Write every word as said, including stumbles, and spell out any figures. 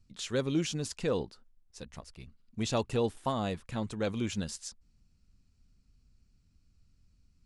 Each revolutionist killed, said Trotsky. We shall kill five counter-revolutionists.